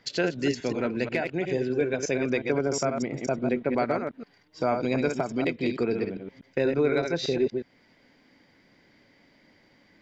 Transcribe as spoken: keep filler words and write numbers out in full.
this programme লিখে আপনি ফেসবুকের কাছে এখানে দেখতে পাচ্ছেন সাবমিট সাবমিট একটা বাটন সো আপনি এখানে সাবমিটে ক্লিক করে দেবেন ফেসবুকের কাছে শেয়ার